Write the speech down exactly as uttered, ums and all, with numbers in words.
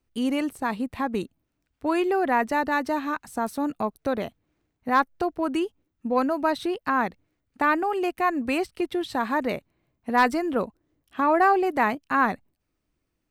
ᱤᱨᱟᱹᱞ ᱥᱟᱹᱦᱤᱛ ᱦᱟᱹᱵᱤᱡ ᱯᱳᱭᱞᱳ ᱨᱟᱡᱟᱨᱟᱡᱟ ᱟᱜ ᱥᱟᱥᱚᱱ ᱚᱠᱛᱚᱨᱮ ᱨᱟᱛᱛᱮᱯᱚᱫᱤ, ᱵᱚᱱᱚᱵᱟᱥᱤ ᱟᱨ ᱛᱟᱱᱳᱨ ᱞᱮᱠᱟᱱ ᱵᱮᱥ ᱠᱤᱪᱷᱩ ᱥᱟᱦᱟᱨ ᱨᱮ ᱨᱟᱡᱮᱱᱫᱨᱚ ᱦᱟᱣᱲᱟᱣ ᱞᱮᱫᱟᱭ ᱟᱨ